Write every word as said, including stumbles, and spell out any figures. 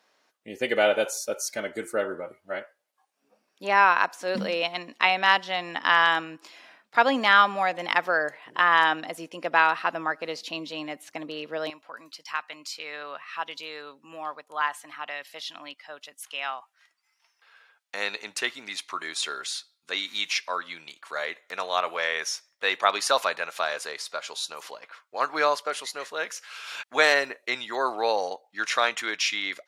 when you think about it, that's that's kind of good for everybody, right? Yeah, absolutely. And I imagine um, probably now more than ever, um, as you think about how the market is changing, it's going to be really important to tap into how to do more with less and how to efficiently coach at scale. And in taking these producers, they each are unique, right? In a lot of ways, they probably self-identify as a special snowflake. Aren't we all special snowflakes? When in your role, you're trying to achieve